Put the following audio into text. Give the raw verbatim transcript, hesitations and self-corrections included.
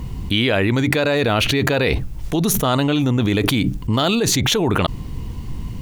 ഈ അഴിമതിക്കാരായ രാഷ്ട്രീയക്കാരെ പൊതുസ്ഥാനങ്ങളിൽ നിന്ന് വിലക്കി നല്ല ശിക്ഷ കൊടുക്കണം.